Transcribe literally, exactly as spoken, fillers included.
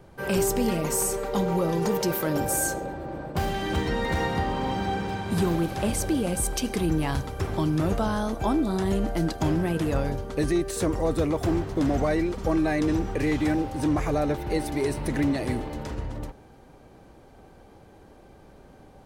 S B S, a world of difference. You're with S B S Tigrinya on mobile, online and on radio. እዚህ ትሰምዑ ዘለኹም ብሞባይል ኦንላይንን ሬድዮን ዝመሓላለፍ ኤስ ቢ ኤስ ትግርኛ እዩ።